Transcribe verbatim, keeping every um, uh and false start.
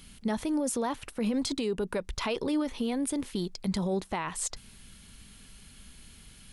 Nothing was left for him to do but grip tightly with hands and feet and to hold fast.